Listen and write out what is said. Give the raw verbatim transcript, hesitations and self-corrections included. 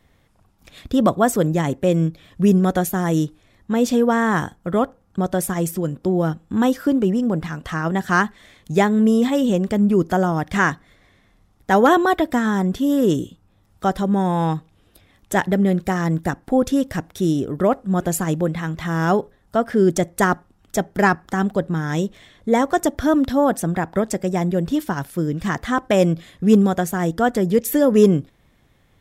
ที่บอกว่าส่วนใหญ่เป็นวินมอเตอร์ไซค์ไม่ใช่ว่ารถมอเตอร์ไซค์ส่วนตัวไม่ขึ้นไปวิ่งบนทางเท้านะคะยังมีให้เห็นกันอยู่ตลอดค่ะแต่ว่ามาตรการที่กทม.จะดำเนินการกับผู้ที่ขับขี่รถมอเตอร์ไซค์บนทางเท้าก็คือจะจับจะปรับตามกฎหมายแล้วก็จะเพิ่มโทษสำหรับรถจักรยานยนต์ที่ฝ่าฝืนค่ะถ้าเป็นวินมอเตอร์ไซค์ก็จะยึดเสื้อวิน